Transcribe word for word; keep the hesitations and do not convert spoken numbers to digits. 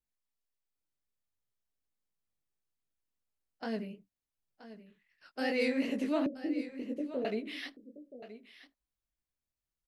अरे अरे अरे मेरे दिमाग अरे मेरे दिमाग सॉरी। सॉरी।